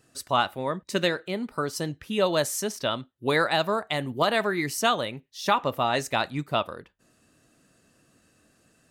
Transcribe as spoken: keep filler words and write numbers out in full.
platform to their in-person P O S system. Wherever and whatever you're selling, Shopify's got you covered.